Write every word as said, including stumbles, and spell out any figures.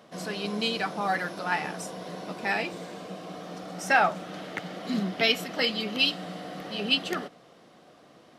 So you need a harder glass, okay? So basically you heat you heat your